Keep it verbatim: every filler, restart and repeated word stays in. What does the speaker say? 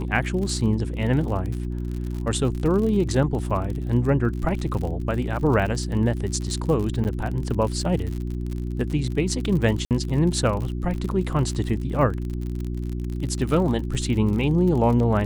actual scenes of animate life are so thoroughly exemplified and rendered practicable by the apparatus and methods disclosed in the patents above cited, that these basic inventions in themselves practically constitute the art, its development proceeding mainly along the lines